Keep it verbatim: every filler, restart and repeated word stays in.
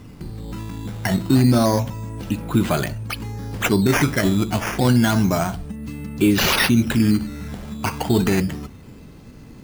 an email equivalent. So basically a phone number is simply a coded